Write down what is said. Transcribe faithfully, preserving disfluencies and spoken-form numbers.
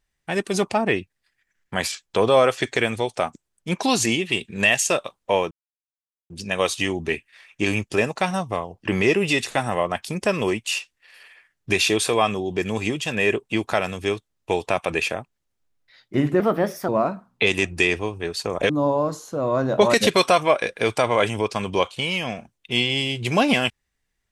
Aí depois eu parei. Mas toda hora eu fico querendo voltar. Inclusive, nessa, ó, de negócio de Uber, eu em pleno carnaval, primeiro dia de carnaval, na quinta noite, deixei o celular no Uber no Rio de Janeiro e o cara não veio voltar pra deixar. Ele devolveu esse celular? Ele devolveu o celular. Eu- Nossa, olha, Porque, olha. tipo, eu tava, eu tava, a gente voltando no bloquinho e de manhã.